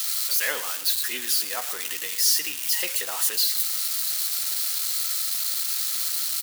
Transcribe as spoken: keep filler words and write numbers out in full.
West Airlines previously operated a city ticket office